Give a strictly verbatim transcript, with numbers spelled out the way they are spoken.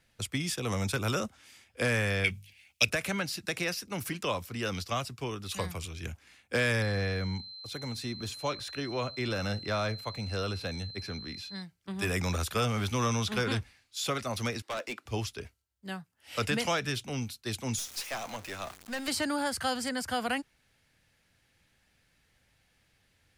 at spise, eller hvad man selv har lavet. Øh, og der kan, man, der kan jeg sætte nogle filtre op, fordi jeg er administrator på det, det tror ja. jeg faktisk også, ja. Øh, og så kan man sige, hvis folk skriver et eller andet, jeg fucking hader lasagne, eksempelvis. Mm. Mm-hmm. Det er der ikke nogen, der har skrevet, men hvis nu der er nogen, der skriver mm-hmm. det, så vil den automatisk bare ikke poste det. No. Og det men, tror jeg, det er, sådan nogle, det er sådan nogle termer, de har. Men hvis jeg nu havde skrevet, hvis en havde skrevet, hvordan